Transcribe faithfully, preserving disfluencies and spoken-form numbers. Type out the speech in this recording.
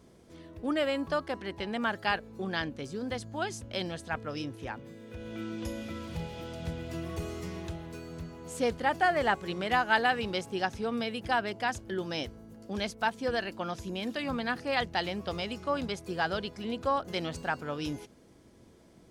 Un evento que pretende marcar un antes y un después en nuestra provincia. Se trata de la primera gala de investigación médica Becas Lumed, un espacio de reconocimiento y homenaje al talento médico, investigador y clínico de nuestra provincia.